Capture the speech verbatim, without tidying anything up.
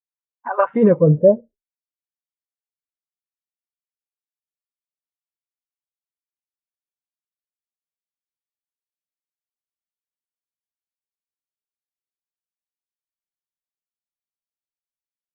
Alla fine quant'è?